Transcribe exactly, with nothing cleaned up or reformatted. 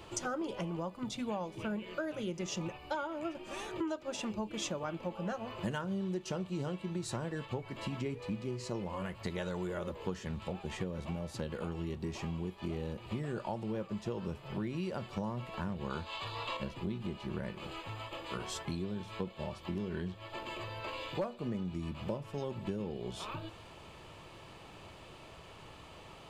Tommy, and welcome to you all for an early edition of the Push and Polka Show. I'm Polka Mel. And I'm the chunky hunky beside her, Polka T J, T J Solonic. Together we are the Push and Polka Show, as Mel said, early edition with you here all the way up until the three o'clock hour as we get you ready for Steelers football. Steelers welcoming the Buffalo Bills